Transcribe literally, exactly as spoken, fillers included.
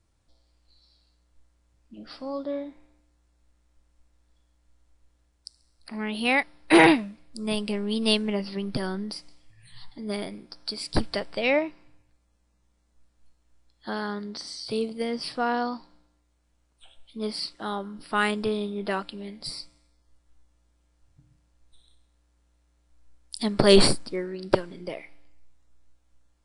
New folder. And right here. And then you can rename it as ringtones. And then just keep that there. Um, save this file. And just um, find it in your documents. And place your ringtone in there.